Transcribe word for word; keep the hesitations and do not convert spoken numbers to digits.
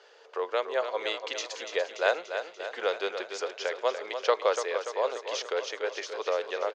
programja, ami kicsit független, egy külön döntőbizottság van, ami csak azért van, hogy kis költségvetést odaadjanak